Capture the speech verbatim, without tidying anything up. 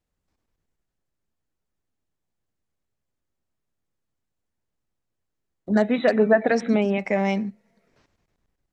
ما فيش اجازات رسمية كمان.